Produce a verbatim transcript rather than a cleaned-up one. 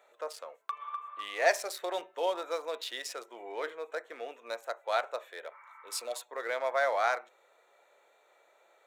computação. E essas foram todas as notícias do Hoje no Tecmundo nesta quarta-feira. Esse nosso programa vai ao ar